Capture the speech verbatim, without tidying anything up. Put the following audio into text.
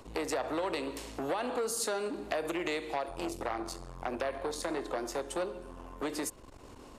is uploading one question every day for each branch, and that question is conceptual, which is